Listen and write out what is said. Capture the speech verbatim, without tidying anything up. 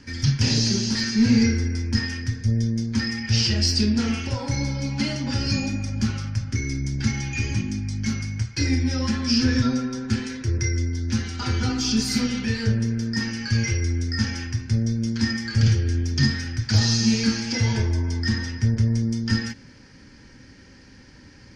Счастье наполнен был, ты в нем жил, отдавшись судьбе.